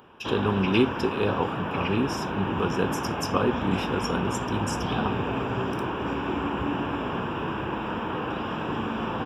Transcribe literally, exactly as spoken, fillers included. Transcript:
Stellung lebte er auch in Paris und übersetzte zwei Bücher seines Dienstherrn.